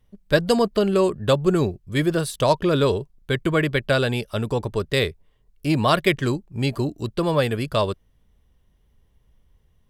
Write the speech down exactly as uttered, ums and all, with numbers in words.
పెద్ద మొత్తంలో డబ్బును వివిధ స్టాక్లలో పెట్టుబడి పెట్టాలని అనుకోకపోతే, ఈ మార్కెట్లు మీకు ఉత్తమమైనవి కావు.